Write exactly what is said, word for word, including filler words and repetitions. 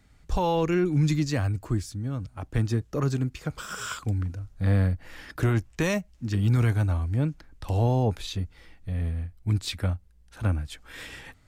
펄을 움직이지 않고 있으면 앞에 이제 떨어지는 피가 막 옵니다. 예. 그럴 때 이제 이 노래가 나오면 더없이 예, 운치가 살아나죠.